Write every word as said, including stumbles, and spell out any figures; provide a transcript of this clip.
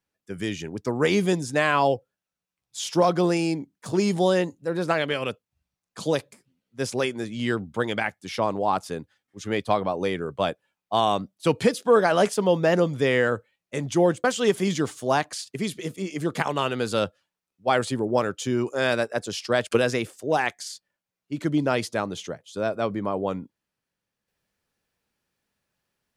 division. With the Ravens now struggling, Cleveland, they're just not going to be able to click this late in the year, bringing back Deshaun Watson, which we may talk about later. But um, so Pittsburgh, I like some momentum there. And George, especially if he's your flex, if he's if if you're counting on him as a wide receiver one or two, eh, that, that's a stretch. But as a flex, he could be nice down the stretch. So that, that would be my one.